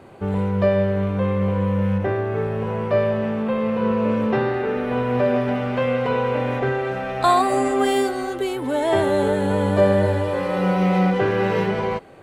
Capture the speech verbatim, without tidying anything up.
All will be well.